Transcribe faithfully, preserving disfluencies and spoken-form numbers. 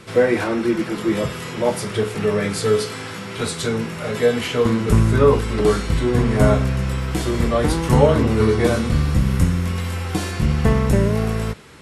Very handy because we have lots of different erasers. Just to again show you the fill, if we were doing, uh, doing a nice drawing wheel again.